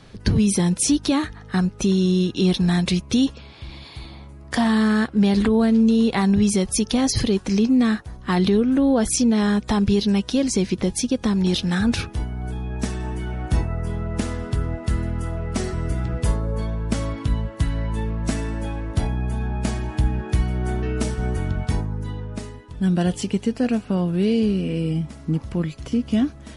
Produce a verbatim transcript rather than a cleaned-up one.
toizantsika amin'ity herinandro ity. Ka mialohan'ny anoizantsika azy Fredeline, aleo aloha asiana tambirina kely izay vitantsika tamin'ny herinandro. Nambarantsika teto raha fa hoe ny politika